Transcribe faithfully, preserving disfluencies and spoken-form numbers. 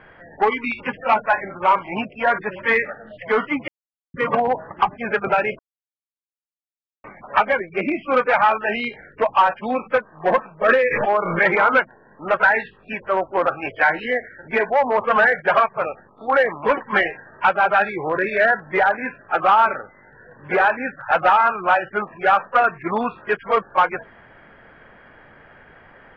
कोई भी इस तरह का इंतजाम नहीं किया जिससे सिक्योरिटी के वो अपनी जिम्मेदारी। अगर यही सूरत हाल रही तो आशूर तक बहुत बड़े और भयानक नताइज की तवक्को रखनी चाहिए। ये वो मौसम है जहां पर पूरे मुल्क में अजादारी हो रही है। बयालीस हजार बयालीस हजार लाइसेंस याफ्ता जुलूस इस वक्त पाकिस्तान